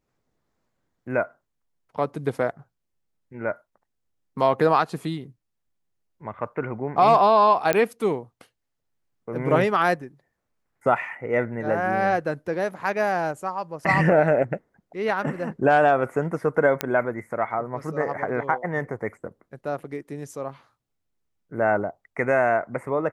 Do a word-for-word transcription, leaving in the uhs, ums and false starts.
لا. في خط الدفاع. لا. ما هو كده ما عادش فيه. ما خط الهجوم اه ايه؟ اه اه عرفته. مين؟ ابراهيم عادل. صح يا ابن يا اللذينه. ده انت جايب حاجة صعبة صعبة يعني. ايه يا عم ده. لا لا، بس انت شاطر قوي في اللعبه دي الصراحه، انت المفروض الصراحة الحق برضو. ان انت تكسب. انت فاجئتني الصراحة. لا لا كده، بس بقول